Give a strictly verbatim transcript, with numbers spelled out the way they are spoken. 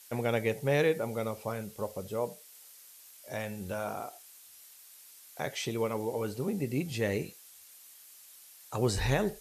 I'm gonna get married. I'm gonna find proper job. And uh, actually, when I wa- I was doing the D J, I was helped